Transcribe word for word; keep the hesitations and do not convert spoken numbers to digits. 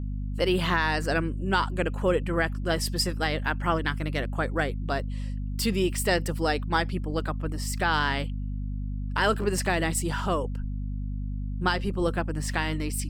that he has, and I'm not going to quote it directly, specifically, I'm probably not going to get it quite right, but to the extent of, like, my people look up in the sky, I look up in the sky and I see hope. My people look up in the sky and they see